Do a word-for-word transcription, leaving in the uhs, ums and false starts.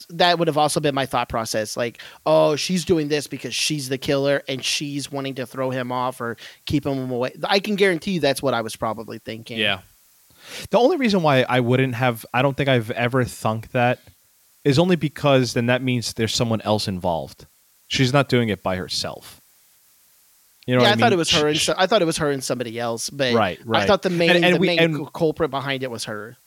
that would have also been my thought process. Like, oh, she's doing this because she's the killer and she's wanting to throw him off or keep him away. I can guarantee you that's what I was probably thinking. Yeah. The only reason why I wouldn't have, I don't think I've ever thunk that is only because then that means there's someone else involved. She's not doing it by herself. You know yeah, what I, I mean? thought it was her. And so, I thought it was her and somebody else, but right, right. I thought the main, and, and the we, main and, culprit behind it was her.